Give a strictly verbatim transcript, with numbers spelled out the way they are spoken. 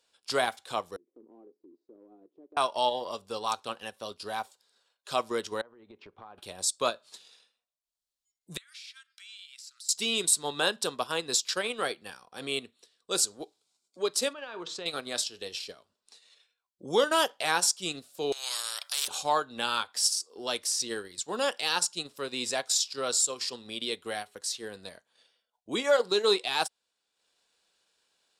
draft coverage from Odyssey. So uh, check out all of the Locked On N F L draft coverage wherever you get your podcasts. But there should be some steam, some momentum behind this train right now. I mean, listen, w- what Tim and I were saying on yesterday's show, we're not asking for a Hard Knocks-like series. We're not asking for these extra social media graphics here and there. We are literally asking